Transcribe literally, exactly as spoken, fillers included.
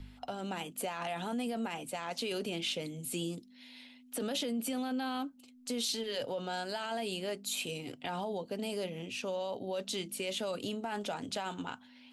呃买家，然后那个买家就有点神经。怎么神经了呢？就是我们拉了一个群，然后我跟那个人说，我只接受英镑转账嘛，